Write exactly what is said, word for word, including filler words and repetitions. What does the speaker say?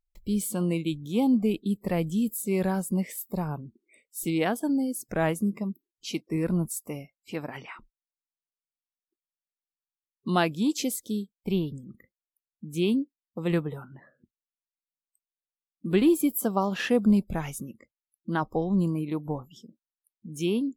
вписаны легенды и традиции разных стран, связанные с праздником четырнадцатого февраля. Магический тренинг. День влюбленных. Близится волшебный праздник, наполненный любовью. День